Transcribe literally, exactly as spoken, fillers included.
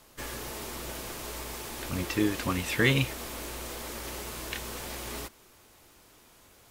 twenty-two, twenty-three.